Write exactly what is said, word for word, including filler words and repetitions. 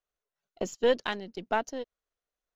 Es wird eine Debatte